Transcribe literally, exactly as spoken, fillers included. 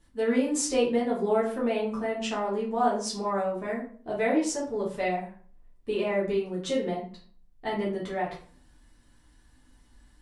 The reinstatement of Lord Fermain Clancharlie was, moreover, a very simple affair, the heir being legitimate, and in the direct